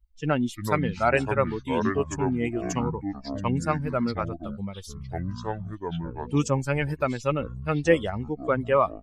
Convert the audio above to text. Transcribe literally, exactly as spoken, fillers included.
지난 이십삼 일 나렌드라 모디 인도 총리의 요청으로 정상회담을 가졌다고 말했습니다. 두 정상의 회담에서는 현재 양국 관계와